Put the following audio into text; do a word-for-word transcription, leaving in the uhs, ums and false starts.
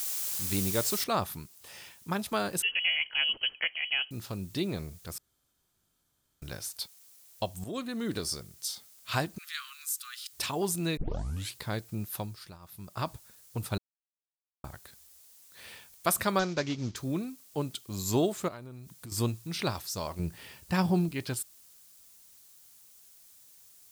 weniger zu schlafen. Manchmal ist von Dingen, das lässt. Obwohl wir müde sind, halten wir uns durch tausende Möglichkeiten vom Schlafen ab und verlassen den Tag. Was kann man dagegen tun und so für einen gesunden Schlaf sorgen? Darum geht es